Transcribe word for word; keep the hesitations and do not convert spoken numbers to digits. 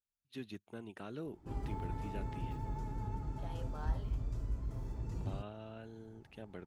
जो जितना निकालो उतनी बढ़ती जाती है। क्या ये बाल है? बाल क्या बढ़ते